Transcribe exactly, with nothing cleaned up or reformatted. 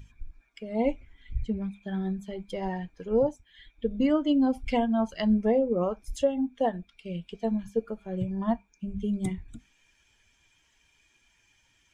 Oke, cuma keterangan saja. Terus, the building of canals and railroads strengthened. Oke, kita masuk ke kalimat intinya.